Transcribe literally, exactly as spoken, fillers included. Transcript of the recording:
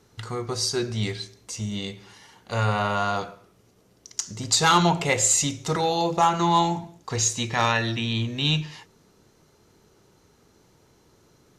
come posso dirti, uh, diciamo che si trovano questi cavallini